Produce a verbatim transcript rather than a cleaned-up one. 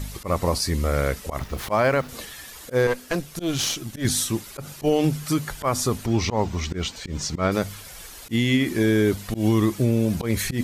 para a próxima quarta-feira. Uh, antes disso, a ponte que passa pelos jogos deste fim de semana e uh, por um Benfica